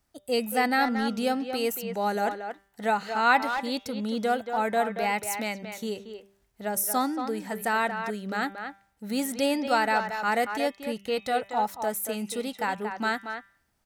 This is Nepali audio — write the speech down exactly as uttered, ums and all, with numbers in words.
एकजना मिडियम पेस बलर र hard hit middle order batsman थिए र सन् दुई हजार दुईमा विजडेनद्वारा भारतीय क्रिकेटर अफ द सेन्चुरीका रूपमा